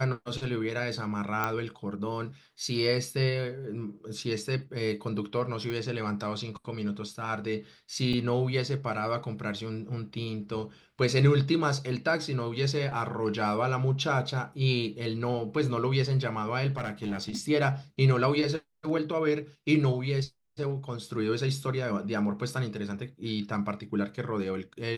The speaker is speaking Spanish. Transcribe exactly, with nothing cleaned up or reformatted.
no se le hubiera desamarrado el cordón, si este, mm, si este eh, conductor no se hubiese levantado cinco minutos tarde, si no hubiese parado a comprarse un, un tinto, pues en últimas el taxi no hubiese arrollado a la muchacha y él no, pues no lo hubiesen llamado a él para que la asistiera y no la hubiese vuelto a ver y no hubiese construido esa historia de, de amor pues tan interesante y tan particular que rodeó el,